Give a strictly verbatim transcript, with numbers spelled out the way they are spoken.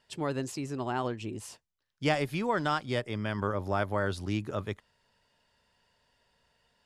much more than seasonal allergies. Yeah, if you are not yet a member of Livewire's League of